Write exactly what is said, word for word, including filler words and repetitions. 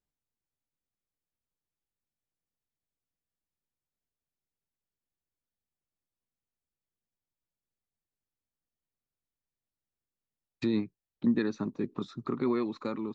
Sí, qué interesante. Pues creo que voy a buscarlos.